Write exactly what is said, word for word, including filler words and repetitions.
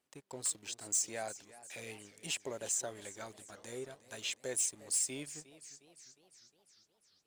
consubstanciado em exploração ilegal de madeira da espécie Mucive,